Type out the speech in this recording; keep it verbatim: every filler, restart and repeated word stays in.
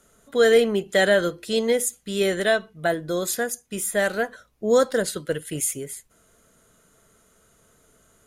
Puede imitar adoquines, piedra, baldosas, pizarra u otras superficies.